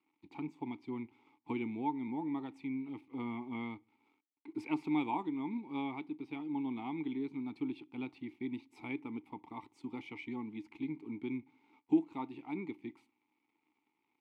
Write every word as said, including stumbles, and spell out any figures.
die Tanzformation heute Morgen im Morgenmagazin äh, äh, das erste Mal wahrgenommen, äh, hatte bisher immer nur Namen gelesen und natürlich relativ wenig Zeit damit verbracht, zu recherchieren, wie es klingt, und bin hochgradig angefixt.